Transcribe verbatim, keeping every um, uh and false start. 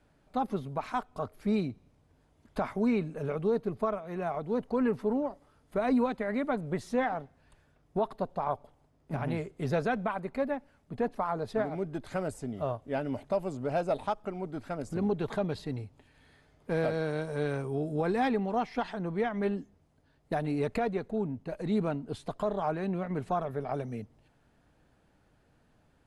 تحتفظ بحقك في تحويل العضوية الفرع إلى عضوية كل الفروع في أي وقت يعجبك بالسعر وقت التعاقد. يعني مم. إذا زاد بعد كده بتدفع على سعر لمدة خمس سنين. آه. يعني محتفظ بهذا الحق لمدة خمس سنين. لمدة خمس سنين. آه آه والأهلي مرشح إنه بيعمل، يعني يكاد يكون تقريبا استقر على إنه يعمل فرع في العالمين.